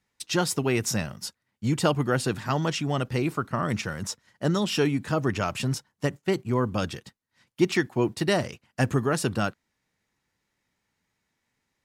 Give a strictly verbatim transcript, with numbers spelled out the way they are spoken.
It's just the way it sounds. You tell Progressive how much you want to pay for car insurance, and they'll show you coverage options that fit your budget. Get your quote today at Progressive dot com.